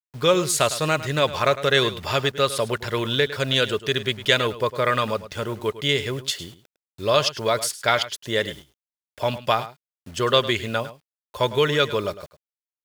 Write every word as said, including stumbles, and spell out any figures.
ମୋଗଲ ଶାସନାଧୀନ ଭାରତରେ ଉଦ୍ଭାବିତ ସବୁଠାରୁ ଉଲ୍ଲେଖନୀୟ ଜ୍ୟୋତିର୍ବିଜ୍ଞାନ ଉପକରଣ ମଧ୍ୟରୁ ଗୋଟିଏ ହେଉଛି ଲଷ୍ଟ ୱାକ୍ସ କାଷ୍ଟ ତିଆରି, ଫମ୍ପା, ଯୋଡ଼ବିହୀନ, ଖଗୋଳୀୟ ଗୋଲକ ।